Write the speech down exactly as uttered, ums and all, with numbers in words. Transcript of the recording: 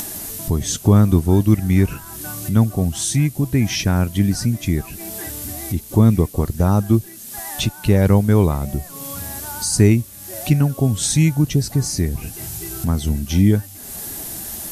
pois quando vou dormir, não consigo deixar de lhe sentir, e quando acordado, te quero ao meu lado. Sei que não consigo te esquecer, mas um dia